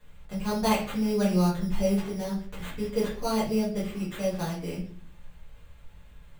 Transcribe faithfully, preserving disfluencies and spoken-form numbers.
and come back to me when you are composed enough to speak as quietly of the future as I do.